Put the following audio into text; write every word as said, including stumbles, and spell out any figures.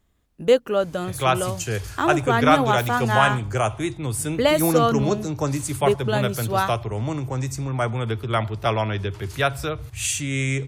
Beclo dânsul clasice, adică graduri, adică bani gratuit, nu, sunt e un împrumut în condiții foarte bune pentru statul român, în condiții mult mai bune decât le-am putea lua noi de pe piață și